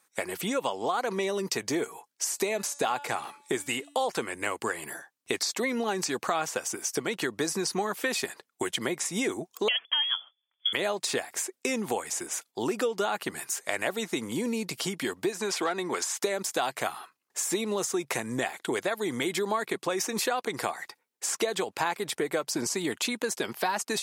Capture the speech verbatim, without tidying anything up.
And if you have a lot of mailing to do, Stamps dot com is the ultimate no-brainer. It streamlines your processes to make your business more efficient, which makes you mail checks, invoices, legal documents, and everything you need to keep your business running with Stamps dot com. Seamlessly connect with every major marketplace and shopping cart. Schedule package pickups and see your cheapest and fastest